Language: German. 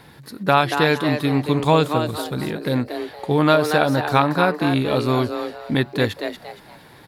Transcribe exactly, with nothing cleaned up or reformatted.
darstellt und den Kontrollverlust verliert. Denn Corona ist ja eine Krankheit, die also mit der